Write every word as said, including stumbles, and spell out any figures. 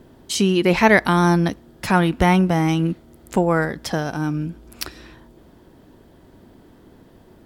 she they had her on Comedy Bang Bang for to um